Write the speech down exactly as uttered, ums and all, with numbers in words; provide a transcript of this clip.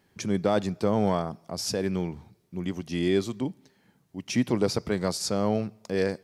Continuidade, então, a, a série no, no livro de Êxodo. O título dessa pregação é